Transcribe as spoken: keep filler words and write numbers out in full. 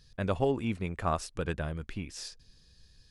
and a whole evening cost but a dime apiece.